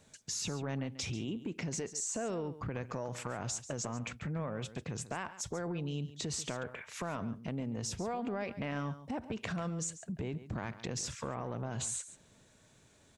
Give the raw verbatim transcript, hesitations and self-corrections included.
serenity, because it's so critical for us as entrepreneurs, because that's where we need to start from. And in this world right now, that becomes a big practice for all of us.